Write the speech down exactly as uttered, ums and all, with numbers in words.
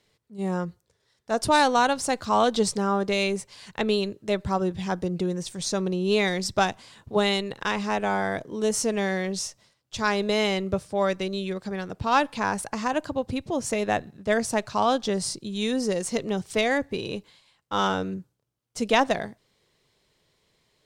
Yeah. That's why a lot of psychologists nowadays, I mean, they probably have been doing this for so many years, but when I had our listeners chime in before they knew you were coming on the podcast, I had a couple people say that their psychologist uses hypnotherapy um, together.